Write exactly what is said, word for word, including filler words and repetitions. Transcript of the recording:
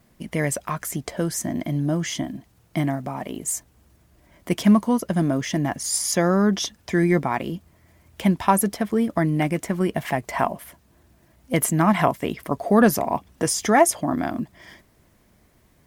there is oxytocin in motion in our bodies. The chemicals of emotion that surge through your body can positively or negatively affect health. It's not healthy for cortisol, the stress hormone,